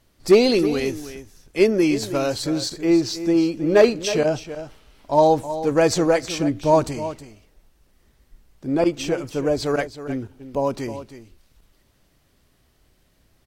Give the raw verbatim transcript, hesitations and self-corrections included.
dealing with in these verses is the nature of the resurrection body. The nature of the resurrection body.